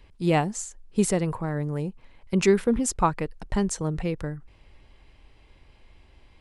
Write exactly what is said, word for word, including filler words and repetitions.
"Yes?" he said inquiringly, and drew from his pocket a pencil and paper.